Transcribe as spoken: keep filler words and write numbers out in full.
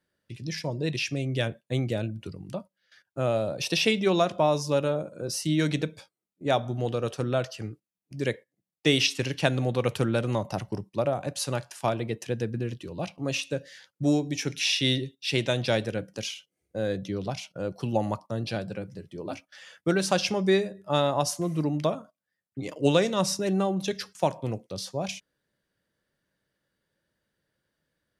şekilde şu anda erişime engel engelli bir durumda. Ee, işte şey diyorlar bazıları, C E O gidip ya bu moderatörler kim? Direkt değiştirir, kendi moderatörlerini atar gruplara. Hepsini aktif hale getirebilir diyorlar. Ama işte bu birçok kişiyi şeyden caydırabilir e, diyorlar. E, kullanmaktan caydırabilir diyorlar. Böyle saçma bir e, aslında durumda olayın aslında eline alınacak çok farklı noktası var.